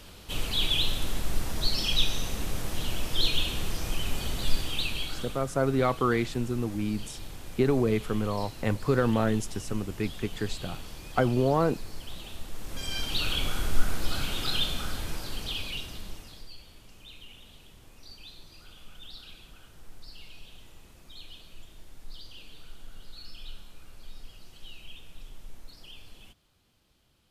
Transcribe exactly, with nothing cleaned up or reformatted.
Step outside of the operations and the weeds, get away from it all, and put our minds to some of the big picture stuff. I want